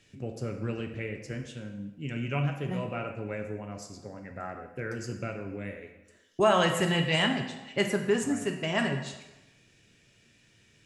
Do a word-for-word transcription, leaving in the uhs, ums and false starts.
people to really pay attention. You know, you don't have to go about it the way everyone else is going about it. There is a better way. Well, it's an advantage. It's a business right. advantage.